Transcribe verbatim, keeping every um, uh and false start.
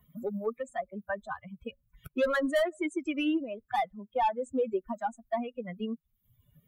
वो मोटरसाइकिल पर जा रहे थे। ये मंजर सीसीटीवी में कैद हो गया, जिसमें देखा जा सकता है कि नदीम